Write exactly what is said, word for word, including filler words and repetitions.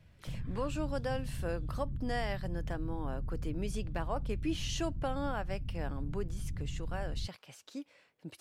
Bonjour Rodolphe, Graupner notamment côté musique baroque et puis Chopin avec un beau disque Shura Cherkassky, une petite